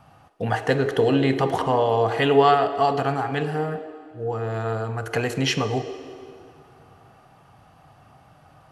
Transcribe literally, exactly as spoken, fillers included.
ومحتاجك تقول لي طبخة حلوة اقدر انا اعملها وما تكلفنيش مجهود.